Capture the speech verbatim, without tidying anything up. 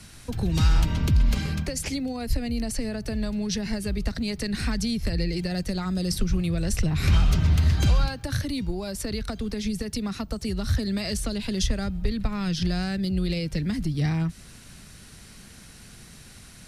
حكومة. تسليم ثمانين سيارة مجهزة بتقنية حديثة للإدارة العامة للسجون والإصلاح. وتخريب وسرقة تجهيزات محطة ضخ الماء الصالح للشراب بالبعاجلة من ولاية المهدية.